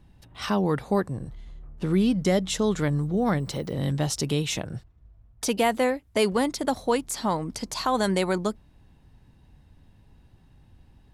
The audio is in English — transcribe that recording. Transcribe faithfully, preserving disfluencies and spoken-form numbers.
Howard Horton. Three dead children warranted an investigation. Together, they went to the Hoyts' home to tell them they were looking